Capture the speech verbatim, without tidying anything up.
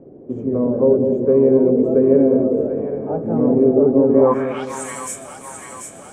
You know, hold, just stay in it, and we stay in it. You know, we're gonna be okay.